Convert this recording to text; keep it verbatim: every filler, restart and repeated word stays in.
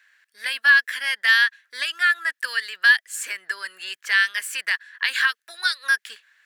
ꯂꯩꯕꯥꯛ ꯈꯔꯗ ꯂꯩꯉꯥꯛꯅ ꯇꯣꯜꯂꯤꯕ ꯁꯦꯟꯗꯣꯟꯒꯤ ꯆꯥꯡ ꯑꯁꯤꯗ ꯑꯩꯍꯥꯛ ꯄꯨꯡꯉꯛ ꯉꯛꯈꯤ ꯫